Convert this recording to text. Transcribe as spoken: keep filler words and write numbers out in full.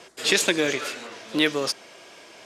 Честно говорить, не было.